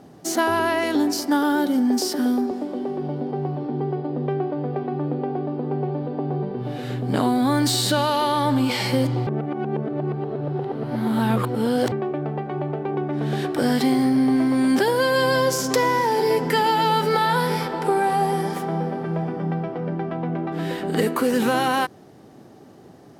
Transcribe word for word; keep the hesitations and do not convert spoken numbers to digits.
Silence not in sound. No one saw me hit our wood, but in the static of my breath, liquid vibe.